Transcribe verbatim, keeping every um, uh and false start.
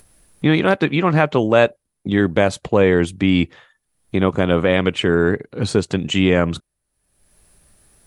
You know, you don't have to. You don't have to let your best players be, you know, kind of amateur assistant G Ms.